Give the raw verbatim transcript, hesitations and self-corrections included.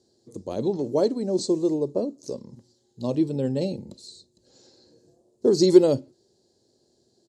the Bible, but why do we know so little about them? Not even their names. There was even a